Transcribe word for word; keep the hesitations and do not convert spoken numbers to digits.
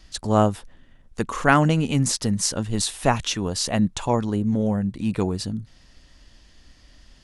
his glove, the crowning instance of his fatuous and tardily mourned egoism.